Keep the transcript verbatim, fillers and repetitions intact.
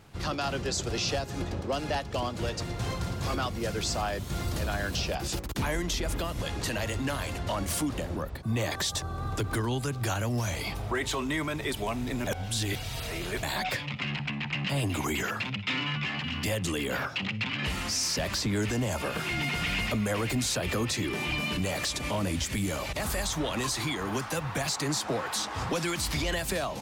Come out of this with a chef who can run that gauntlet, come out the other side an Iron Chef. Iron Chef Gauntlet, tonight at nine on Food Network. Next, the girl that got away. Rachel Newman is one in a zip. Back. Angrier. Deadlier. Sexier than ever. American Psycho two, next on H B O. F S one is here with the best in sports. Whether it's the N F L,